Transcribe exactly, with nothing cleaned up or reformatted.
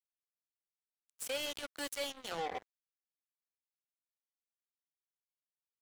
勢力全容